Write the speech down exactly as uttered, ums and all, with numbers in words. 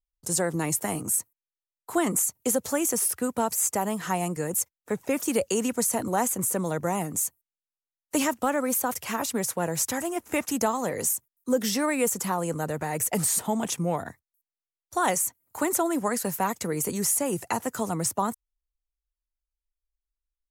deserve nice things. Quince is a place to scoop up stunning high-end goods for fifty to eighty percent less than similar brands. They have buttery soft cashmere sweaters starting at fifty dollars, luxurious Italian leather bags, and so much more. Plus, Quince only works with factories that use safe, ethical, and responsible